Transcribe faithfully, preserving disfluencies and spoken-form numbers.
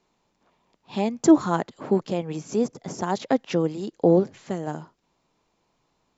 Hand to heart who can resist such a jolly old fellow?